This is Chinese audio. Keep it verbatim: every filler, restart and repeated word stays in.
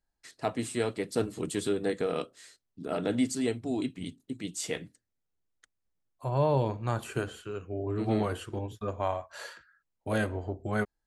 他必须要给政府就是那个呃人力资源部一笔一笔钱。哦，那确实，我如果我也嗯是公司的话，我也不会不会。